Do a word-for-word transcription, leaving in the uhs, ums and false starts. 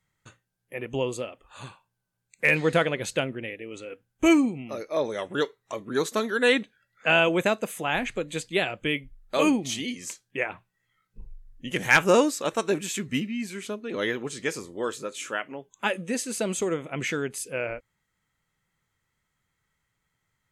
and it blows up. And we're talking like a stun grenade. It was a boom. Uh, oh, like a real a real stun grenade? Uh, without the flash, but just, yeah, a big boom. Oh, jeez. Yeah. You can have those? I thought they would just shoot B Bs or something, like, which I guess is worse. That's shrapnel. I, this is some sort of, I'm sure it's... Uh,